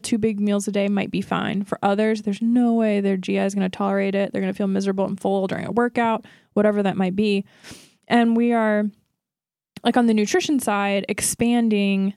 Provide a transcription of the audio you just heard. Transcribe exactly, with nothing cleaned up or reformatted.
two big meals a day might be fine. For others, there's no way their G I is going to tolerate it. They're going to feel miserable and full during a workout, whatever that might be. And we are, like on the nutrition side, expanding